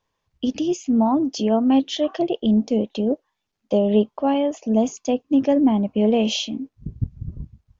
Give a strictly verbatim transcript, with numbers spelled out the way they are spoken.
It is more geometrically intuitive, though requires less technical manipulation.